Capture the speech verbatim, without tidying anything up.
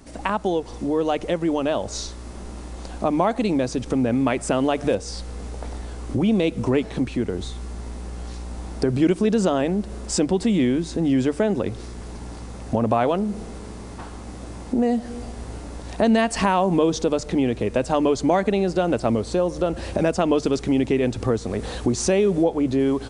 If Apple were like everyone else, a marketing message from them might sound like this. We make great computers. They're beautifully designed, simple to use, and user-friendly. Want to buy one? Meh. And that's how most of us communicate. That's how most marketing is done, that's how most sales is done, and that's how most of us communicate interpersonally. We say what we do,